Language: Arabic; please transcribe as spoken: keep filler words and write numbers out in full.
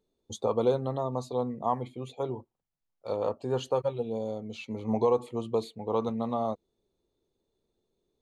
مستقبليا ان انا مثلا اعمل فلوس حلوه. آه، ابتدي اشتغل، آه، مش مش مجرد فلوس بس، مجرد ان انا